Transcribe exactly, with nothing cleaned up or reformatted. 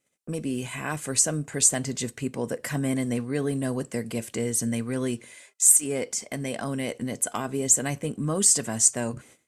maybe half or some percentage of people that come in and they really know what their gift is and they really see it and they own it and it's obvious. And I think most of us, though,